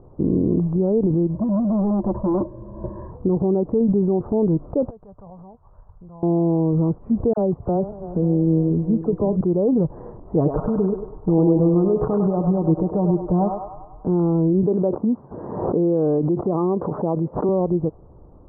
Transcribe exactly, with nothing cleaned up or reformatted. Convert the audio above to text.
je dirais, le début des années quatre-vingts. Donc on accueille des enfants de quatre à quatorze ans dans un super espace, c'est juste aux portes de l'Aigle, c'est à Crulé. On est dans un écrin de verdure de quatorze hectares, un, une belle bâtisse et euh, des terrains pour faire du sport, des activités.